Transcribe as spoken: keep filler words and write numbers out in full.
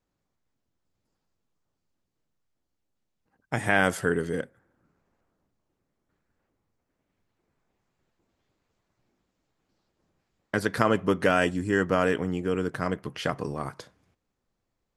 I have heard of it. As a comic book guy, you hear about it when you go to the comic book shop a lot.